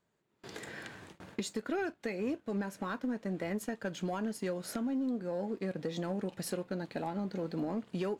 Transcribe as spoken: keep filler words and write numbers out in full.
Iš tikrųjų taip, mes matome tendenciją, kad žmonės jau sąmoningiau ir dažniau pasirūpina kelionių draudimu, jau